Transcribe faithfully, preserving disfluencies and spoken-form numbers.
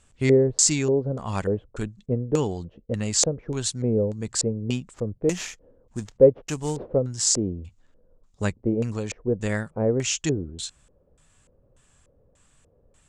Here, seals and otters could indulge in a sumptuous meal, mixing meat from fish with vegetables from the sea, like the English with their Irish stews.